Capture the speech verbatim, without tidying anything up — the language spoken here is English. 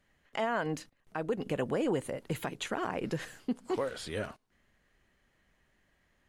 And I wouldn't get away with it if I tried. Of course, yeah.